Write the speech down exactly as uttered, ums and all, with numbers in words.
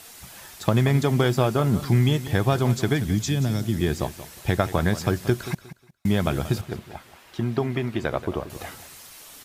전임 행정부에서 하던 북미 대화 정책을 유지해 나가기 위해서 백악관을 설득한 의미의 말로 해석됩니다. 김동빈 기자가 보도합니다.